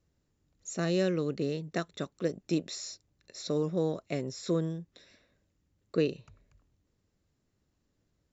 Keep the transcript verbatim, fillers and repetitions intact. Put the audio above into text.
Sayur Lodeh Dark Chocolate Dips and Soon Kuih